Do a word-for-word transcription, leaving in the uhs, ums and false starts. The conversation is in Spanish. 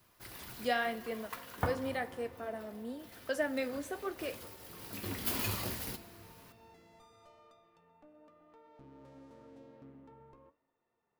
Ya entiendo. Pues mira que para mí, o sea, me gusta porque